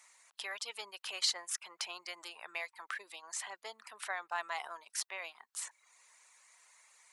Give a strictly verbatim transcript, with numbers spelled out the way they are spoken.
Curative indications contained in the American Provings have been confirmed by my own experience.